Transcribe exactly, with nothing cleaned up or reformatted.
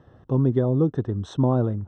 Don Miguel looked at him, smiling.